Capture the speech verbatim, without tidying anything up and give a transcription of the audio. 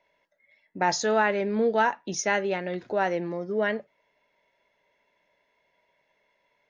Basoaren muga, izadian ohikoa den moduan,